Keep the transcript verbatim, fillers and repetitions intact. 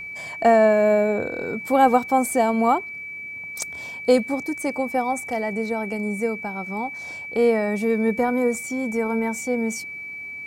euh, pour avoir pensé à moi et pour toutes ces conférences qu'elle a déjà organisées auparavant. Et euh, je me permets aussi de remercier monsieur